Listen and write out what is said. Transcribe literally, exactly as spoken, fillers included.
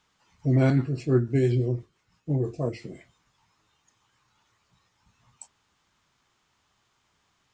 The man preferred basil over parsley.